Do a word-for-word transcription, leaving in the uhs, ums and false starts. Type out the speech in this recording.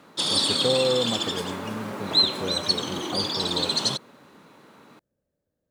Más que todo materialismo, como que puede hacer autodidacta.